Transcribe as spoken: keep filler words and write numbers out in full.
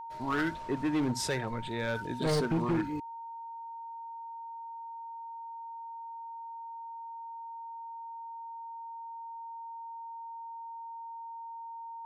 Root? It didn't even say how much he had. It just uh, said root.